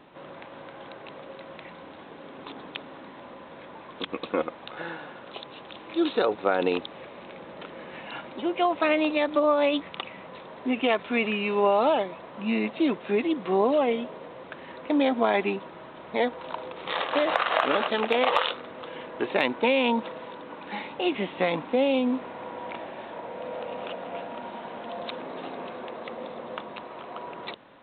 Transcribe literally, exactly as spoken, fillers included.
You're so funny. You're so funny, little boy. Look how pretty you are. You're a pretty boy. Come here, Whitey. Here. Here. You want some dirt? The same thing. It's the same thing.